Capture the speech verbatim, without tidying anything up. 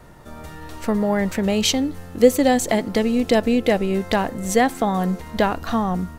For more information, visit us at w w w dot zephon dot com.